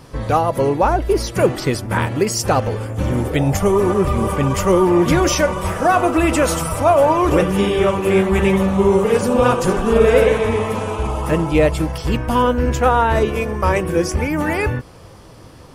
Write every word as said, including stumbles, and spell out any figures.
Double while he strokes his manly stubble. You've been trolled, you've been trolled. You should probably just fold when the only winning move is not to play. And yet you keep on trying, mindlessly rip.